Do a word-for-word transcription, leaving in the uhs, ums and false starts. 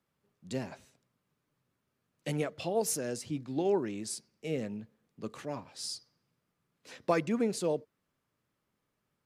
death. And yet Paul says he glories in the cross. By doing so,